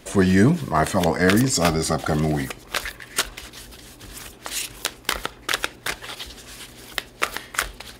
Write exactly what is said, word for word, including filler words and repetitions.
for you, my fellow Aries, uh, this upcoming week.